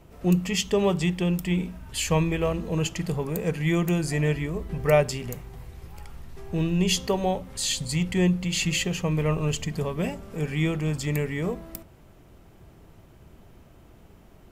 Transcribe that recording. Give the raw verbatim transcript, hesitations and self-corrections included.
উনত্রিশতম জি twenty সম্মেলন অনুষ্ঠিত হবে রিও ডি জেনেরিও ব্রাজিলে। উনিশতম জি টোয়েন্টি শীর্ষ সম্মেলন অনুষ্ঠিত হবে রিও ডি জেনেরিও